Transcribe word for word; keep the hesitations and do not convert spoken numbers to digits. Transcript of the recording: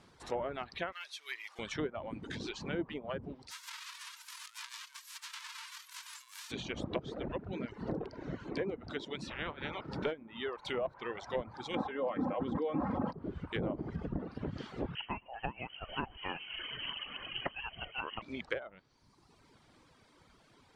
thought, and I can't actually go and show you that one because it's now been levelled. It's just dust and rubble now. Mainly because once I realised, I knocked it down a year or two after I was gone, because once I realised I was gone, you know, need better.